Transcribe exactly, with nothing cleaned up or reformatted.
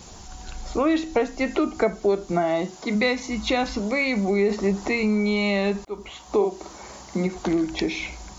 Слышь, проститутка потная, тебя сейчас выебу, если ты не топ-стоп не включишь.